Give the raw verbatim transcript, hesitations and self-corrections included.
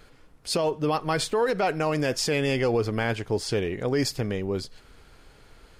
So the, my story about knowing that San Diego was a magical city, at least to me, was